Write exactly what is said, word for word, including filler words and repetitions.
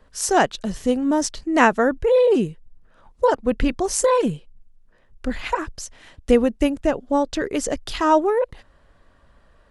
Such a thing must never be. What would people say? Perhaps they would think that Walter is a coward.